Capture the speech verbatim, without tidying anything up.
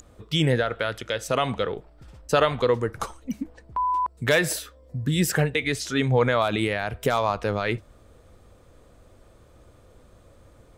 तीन हजार पे आ चुका है। शर्म करो, शर्म करो बिटकॉइन। गाइस बीस घंटे की स्ट्रीम होने वाली है यार, क्या बात है भाई।